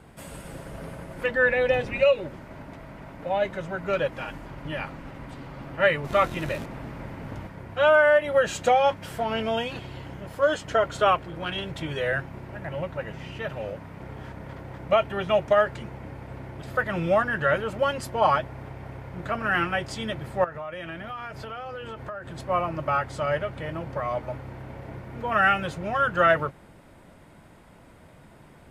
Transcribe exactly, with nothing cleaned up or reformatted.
Figure it out as we go. Why? Because we're good at that. Yeah. Alright, we'll talk to you in a bit. Alrighty, we're stopped finally. The first truck stop we went into there, they're going to look like a shithole. But there was no parking. It was freaking Warner Drive. There's one spot. I'm coming around and I'd seen it before I got in. I knew, oh, I said, oh, there's a parking spot on the back side. Okay, no problem. I'm going around this Warner Driver.